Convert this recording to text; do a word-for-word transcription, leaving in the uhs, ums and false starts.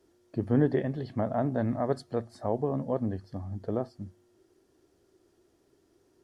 Gewöhne dir endlich mal an, deinen Arbeitsplatz sauber und ordentlich zu hinterlassen.